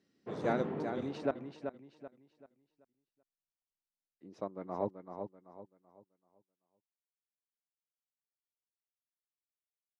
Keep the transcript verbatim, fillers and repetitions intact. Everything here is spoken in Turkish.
Yani yani inişler inişler inişler inişler insanlarına halklarına halklarına halklarına halklarına